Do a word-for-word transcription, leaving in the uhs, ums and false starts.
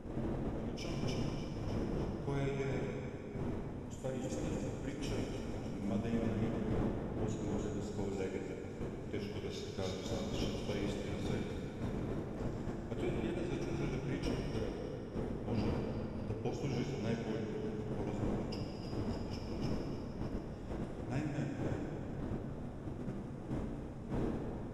koje je u stvari istina priča mada ima nekako posebno uzedovskog legenda, teško da se kaže savršen, što je istina zaista. A to je jedna začuđena priča koja može da posluži za najbolju porozumničku. Naime,